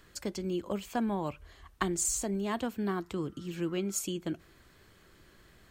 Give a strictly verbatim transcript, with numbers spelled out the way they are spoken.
gyda ni wrth y môr, a'n syniad ofnadw i rywun sydd yn